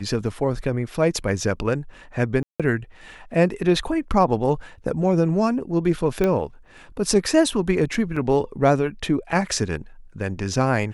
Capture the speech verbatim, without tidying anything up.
of the forthcoming flights by Zeppelin have been uttered, and it is quite probable that more than one will be fulfilled. But success will be attributable rather to accident than design,